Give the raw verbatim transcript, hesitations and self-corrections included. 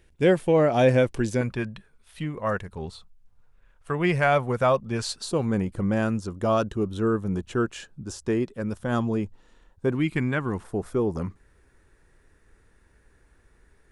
Therefore I have presented few articles. For we have without this so many commands of God to observe in the church, the state, and the family, that we can never fulfill them.